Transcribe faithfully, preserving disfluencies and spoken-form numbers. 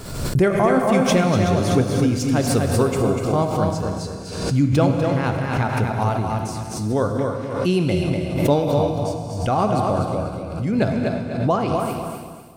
There are a few challenges with these types of virtual conferences. You don't have a captive audience, work, email, phone calls, dogs barking, you know, life.